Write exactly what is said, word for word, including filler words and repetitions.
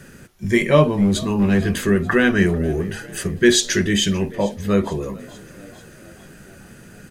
The album was nominated for a Grammy Award for Best Traditional Pop Vocal Album.